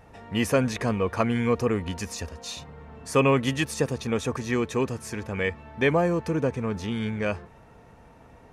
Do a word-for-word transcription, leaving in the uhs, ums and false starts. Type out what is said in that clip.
にさんじかんの仮眠を取る技術者たち、その技術者たちの食事を調達するため出前を取るだけの人員が